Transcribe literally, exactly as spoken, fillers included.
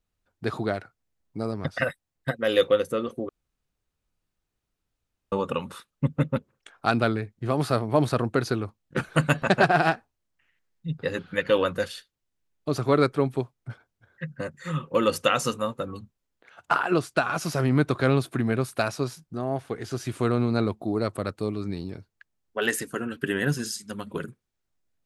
de jugar, nada más. Ándale, cuando estás jugando Trump. Ándale, y vamos a, vamos a rompérselo. Ya se tenía que aguantar. Vamos a jugar de trompo. O los tazos, ¿no? También. Ah, los tazos, a mí me tocaron los primeros tazos. No, fue, esos sí fueron una locura para todos los niños. ¿Cuáles sí fueron los primeros? Eso sí no me acuerdo.